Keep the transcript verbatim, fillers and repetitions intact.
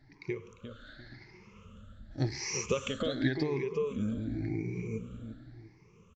Jo, jo. Tak jako, je, to, je to